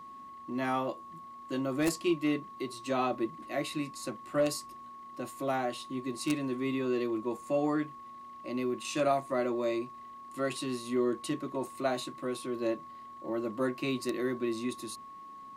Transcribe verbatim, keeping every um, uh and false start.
Now, the Noveske did its job. It actually suppressed the flash. You can see it in the video that it would go forward and it would shut off right away, versus your typical flash suppressor that, or the birdcage that everybody's used to.